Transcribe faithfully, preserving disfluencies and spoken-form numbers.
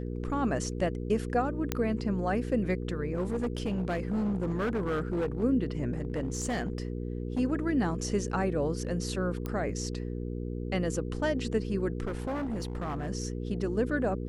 promised that if God would grant him life and victory over the king by whom the murderer who had wounded him had been sent, he would renounce his idols and serve Christ. And as a pledge that he would perform his promise, he delivered up